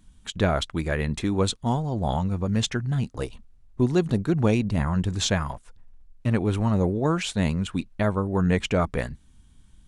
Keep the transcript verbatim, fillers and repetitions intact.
dust we got into was all along of a Mister Knightley, who lived a good way down to the south, and it was one of the worst things we ever were mixed up in.